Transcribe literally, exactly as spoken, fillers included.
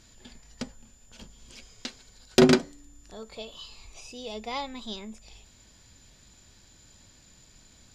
Okay, see, I got it in my hands.